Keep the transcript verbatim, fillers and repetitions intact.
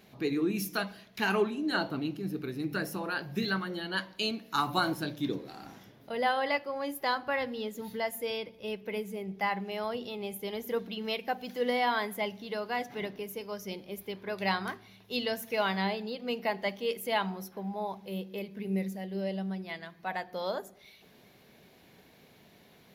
Periodista Carolina, también quien se presenta a esta hora de la mañana en Avanza el Quiroga. Hola, hola, ¿cómo están? Para mí es un placer eh, presentarme hoy en este nuestro primer capítulo de Avanza el Quiroga. Espero que se gocen este programa y los que van a venir. Me encanta que seamos como eh, el primer saludo de la mañana para todos.